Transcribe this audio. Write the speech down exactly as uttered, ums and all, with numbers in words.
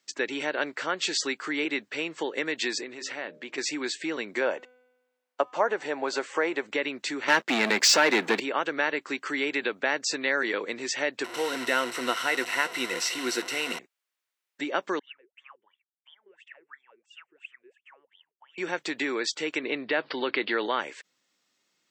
that he had unconsciously created painful images in his head because he was feeling good. A part of him was afraid of getting too happy and excited that he automatically created a bad scenario in his head to pull him down from the height of happiness he was attaining. The upper limit you have to do is take an in-depth look at your life.